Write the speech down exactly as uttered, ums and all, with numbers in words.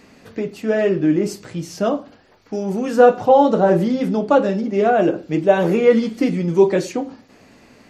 perpétuelle de l'Esprit Saint pour vous apprendre à vivre non pas d'un idéal, mais de la réalité d'une vocation